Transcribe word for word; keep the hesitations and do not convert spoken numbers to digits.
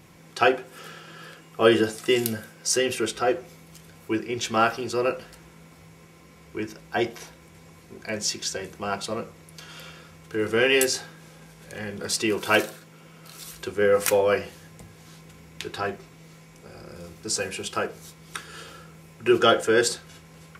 tape. I use a thin seamstress tape with inch markings on it, with eighth and sixteenth marks on it, a pair of verniers and a steel tape to verify the tape, uh, the seamstress tape. We'll do a goat first.